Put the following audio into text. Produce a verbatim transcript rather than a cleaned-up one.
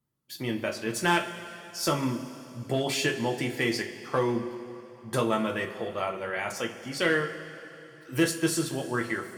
keeps me invested. It's not some bullshit multiphasic probe dilemma they pulled out of their ass. Like, these are, this, this is what we're here for.